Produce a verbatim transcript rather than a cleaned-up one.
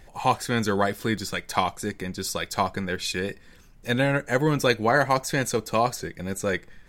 Hawks fans are rightfully just like toxic and just like talking their shit. And then everyone's like, why are Hawks fans so toxic? And it's like,